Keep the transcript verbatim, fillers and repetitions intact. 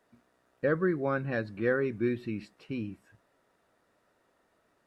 Everyone has Gary Busey's teeth.